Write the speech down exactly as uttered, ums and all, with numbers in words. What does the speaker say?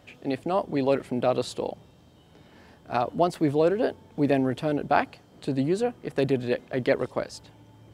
And if not, we load it from data store. Uh, once we've loaded it, we then return it back to the user if they did a get request.